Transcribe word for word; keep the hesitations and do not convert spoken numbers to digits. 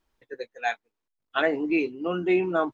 என்று இருக்கிறார்கள். ஆனா இங்கே இன்னொன்றையும் நாம்